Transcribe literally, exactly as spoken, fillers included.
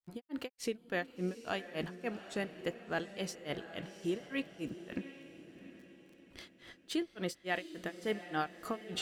Jan keksi nopeasti myös aiheen hakemukseen liitettävälle esteelleen Hillary Clinton. Chiltonissa järjestetään seminaari College